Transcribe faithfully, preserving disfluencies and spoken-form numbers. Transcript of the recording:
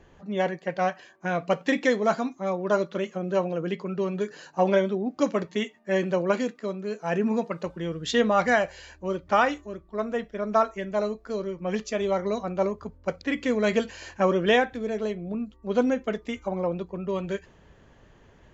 யாரு கேட்டா பத்திரிகை உலகம் ஊடகத்துறை வந்து அவங்களை வெளிக்கொண்டு வந்து அவங்களை வந்து ஊக்கப்படுத்தி இந்த உலகிற்கு வந்து அறிமுகப்படுத்தக்கூடிய ஒரு விஷயமாக ஒரு தாய் ஒரு குழந்தை பிறந்தால் எந்த அளவுக்கு ஒரு மகிழ்ச்சி அடைவார்களோ அந்த அளவுக்கு பத்திரிகை உலகில் ஒரு விளையாட்டு வீரர்களை முன் முதன்மைப்படுத்தி அவங்களை வந்து கொண்டு வந்து